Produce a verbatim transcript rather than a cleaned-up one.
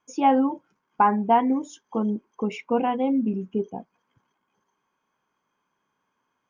Berezia du pandanus koxkorraren bilketak.